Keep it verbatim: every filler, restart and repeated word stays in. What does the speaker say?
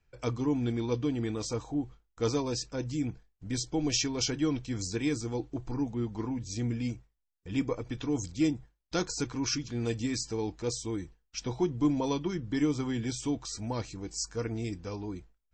огромными ладонями на саху, казалось, один, без помощи лошаденки, взрезывал упругую грудь земли, либо а Петров день так сокрушительно действовал косой, что хоть бы молодой березовый лесок смахивать с корней долой.